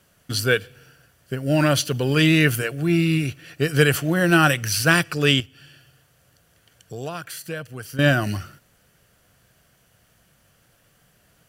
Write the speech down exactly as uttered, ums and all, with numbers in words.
that, that want us to believe that we, that if we're not exactly lockstep with them,